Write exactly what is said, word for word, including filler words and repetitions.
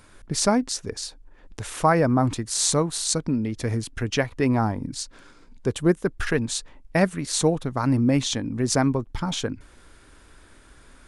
Besides this, the fire mounted so suddenly to his projecting eyes that with the prince every sort of animation resembled passion.